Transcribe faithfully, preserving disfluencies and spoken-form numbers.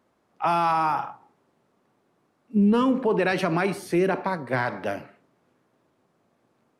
a, não poderá jamais ser apagada.